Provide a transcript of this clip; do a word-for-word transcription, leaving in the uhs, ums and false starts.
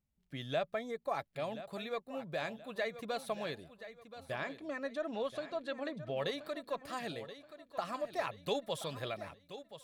ପିଲା ପାଇଁ ଏକ ଆକାଉଣ୍ଟ ଖୋଲିବାକୁ ମୁଁ ବ୍ୟାଙ୍କକୁ ଯାଇଥିବା ସମୟରେ ବ୍ୟାଙ୍କ ମ୍ୟାନେଜର ମୋ ସହିତ ଯେଭଳି ବଡ଼େଇ କରି କଥା ହେଲେ, ତାହା ମୋତେ ଆଦୌ ପସନ୍ଦ ହେଲା ନାହିଁ।